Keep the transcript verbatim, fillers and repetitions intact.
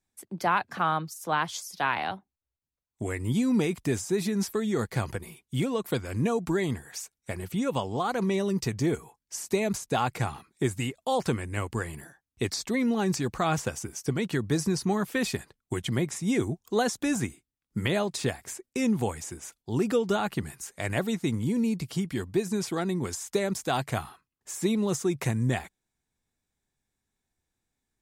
dot com slash style. When you make decisions for your company, you look for the no-brainers. And if you have a lot of mailing to do, Stamps dot com is the ultimate no-brainer. It streamlines your processes to make your business more efficient, which makes you less busy. Mail checks, invoices, legal documents, and everything you need to keep your business running with Stamps dot com. Seamlessly connect.